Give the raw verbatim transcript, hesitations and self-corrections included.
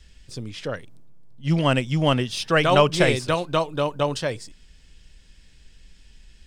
to me straight. You want it, you want it straight, don't, no chase. Yeah, don't, don't, don't, don't chase it.